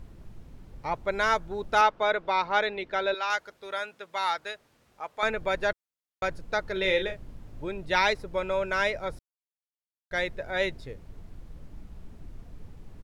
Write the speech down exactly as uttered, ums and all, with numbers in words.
अपना बूता पर बाहर निकललाक तुरंत बाद अपन बजट बचतक लेल गुंजाइश बनौनाइ असंभव भऽ सकैत अछि।